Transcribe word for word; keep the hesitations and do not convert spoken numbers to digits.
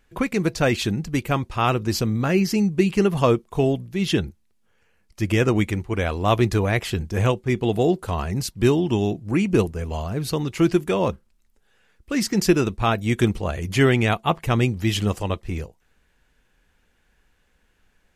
quick invitation to become part of this amazing beacon of hope called Vision. Together we can put our love into action to help people of all kinds build or rebuild their lives on the truth of God. Please consider the part you can play during our upcoming Vision-a-thon appeal.